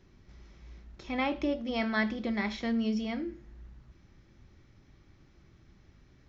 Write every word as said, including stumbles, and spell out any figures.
Can I take the M R T to National Museum?